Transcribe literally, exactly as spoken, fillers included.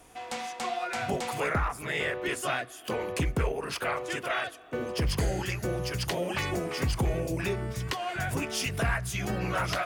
Буквы разные писать, с тонким перышком тетрадь. Учат в школе, учат в школе, учат в школе вычитать и умножать.